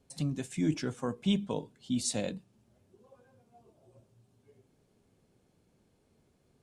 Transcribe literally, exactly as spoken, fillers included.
The future for people, he said.